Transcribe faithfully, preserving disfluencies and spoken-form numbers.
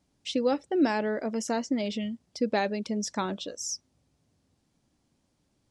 She left the matter of assassination to Babington's conscience.